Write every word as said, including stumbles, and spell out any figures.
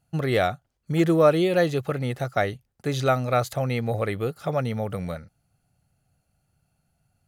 सामरिया मिरुआरि रायजोफोरनि थाखाय दैज्लां राजथावनि महरैबो खामानि मावदोंमोन।